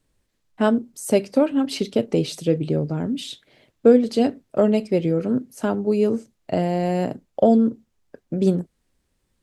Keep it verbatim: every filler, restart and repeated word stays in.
Hem sektör hem şirket değiştirebiliyorlarmış. Böylece örnek veriyorum, sen bu yıl eee on bin